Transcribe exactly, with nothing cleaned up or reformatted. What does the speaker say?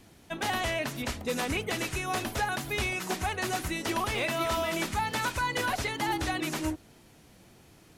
Tena nije nikiwa msafi kupendeza sijui. Eti umenipana hapa ni washe data niku